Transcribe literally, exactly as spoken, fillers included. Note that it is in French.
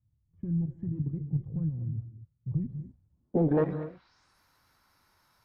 Actuellement célébré en trois langues, russe, anglais,